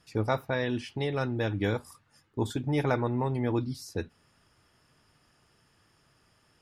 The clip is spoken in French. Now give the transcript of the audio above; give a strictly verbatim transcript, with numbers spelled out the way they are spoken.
Monsieur Raphaël Schellenberger, pour soutenir l'amendement numéro dix-sept.